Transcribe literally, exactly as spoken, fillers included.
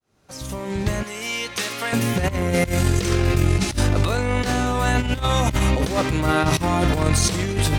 For many different things, but now I know what my heart wants you to